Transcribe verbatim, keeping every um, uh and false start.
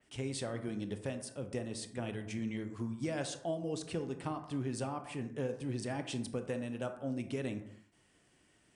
Case arguing in defense of Dennis Guider Junior, who, yes, almost killed a cop through his option uh, through his actions, but then ended up only getting